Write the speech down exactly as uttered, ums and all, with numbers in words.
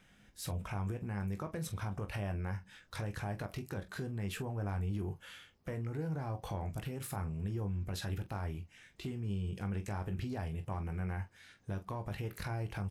สงครามเวียดนามนี่ก็เป็นสงครามตัวแทนนะคล้ายๆกับที่เกิดขึ้นในช่วงเวลานี้อยู่เป็นเรื่องราวของประเทศฝั่งนิยมประชาธิปไตยที่มีอเมริกาเป็นพี่ใหญ่ในตอนนั้นนะนะแล้วก็ประเทศค่ายทาง